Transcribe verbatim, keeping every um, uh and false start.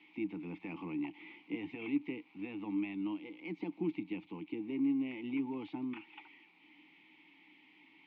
τα τελευταία χρόνια. Ε, θεωρείται δεδομένο, ε, έτσι ακούστηκε αυτό και δεν είναι λίγο σαν